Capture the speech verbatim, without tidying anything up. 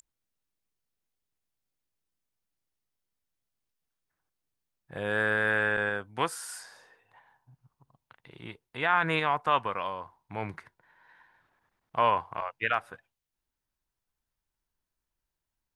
أه بص، ي- يعني يعتبر اه ممكن. اه اه بيلعب في.